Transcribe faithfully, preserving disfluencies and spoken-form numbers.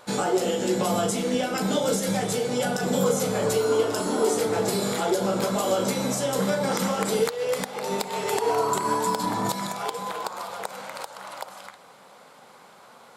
А я рыжий паладин, я нагнулся к один, я нагнулся к один, я нагнулся к один, а я только паладин, цел как один.